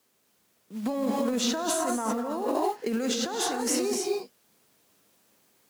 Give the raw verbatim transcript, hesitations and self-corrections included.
Bon, le chat, c'est Marlowe, et le chat, c'est aussi